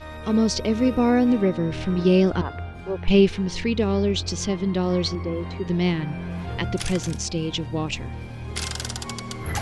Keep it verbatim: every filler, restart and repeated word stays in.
Almost every bar on the river from Yale up will pay from three dollars to seven dollars a day to the man at the present stage of water.